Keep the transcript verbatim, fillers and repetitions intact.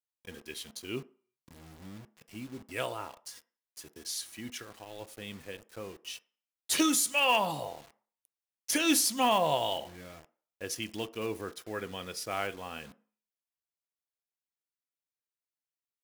in addition to, mm-hmm. he would yell out to this future Hall of Fame head coach, too small, too small, yeah. as he'd look over toward him on the sideline.